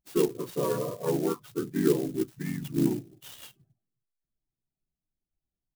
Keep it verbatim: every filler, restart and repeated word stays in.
Silpasara are works that deal with these rules.